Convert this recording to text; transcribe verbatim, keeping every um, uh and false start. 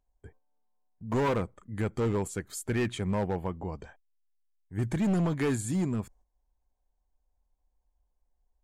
Город готовился к встрече Нового года. Витрины магазинов,